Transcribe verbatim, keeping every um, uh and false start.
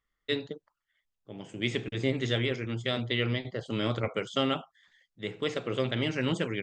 presidente. Como su vicepresidente ya había renunciado anteriormente, asume otra persona. Después esa persona también renuncia porque